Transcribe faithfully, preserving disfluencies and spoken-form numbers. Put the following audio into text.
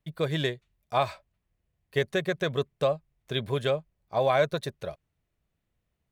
କବି କହିଲେ, ଆଃ! କେତେ କେତେ ବୃତ୍ତ, ତ୍ରିଭୁଜ, ଆଉ ଆୟତଚିତ୍ର ।